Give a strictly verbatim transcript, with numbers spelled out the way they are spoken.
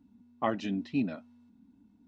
Argentina.